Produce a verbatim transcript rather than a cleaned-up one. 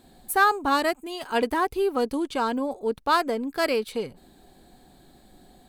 આસામ ભારતની અડધાથી વધુ ચાનું ઉત્પાદન કરે છે.